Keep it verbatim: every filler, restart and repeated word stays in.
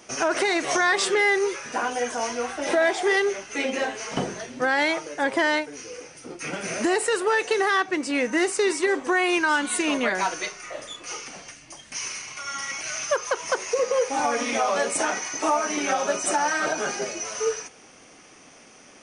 Okay, freshman. Diamonds on your finger. Freshman. Finger. Right? Okay. This is what can happen to you. This is your brain on senior. Party all the time. Party all the time.